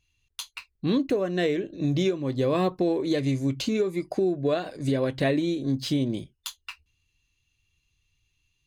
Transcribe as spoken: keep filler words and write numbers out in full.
Mto wa Nile ndiyo mojawapo ya vivutio vikubwa vya watalii nchini.